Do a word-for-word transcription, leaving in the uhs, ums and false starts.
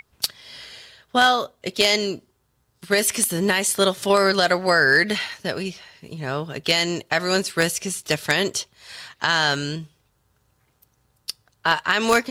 Well, again, risk is a nice little four-letter word that we, you know, again, everyone's risk is different. Um, I'm working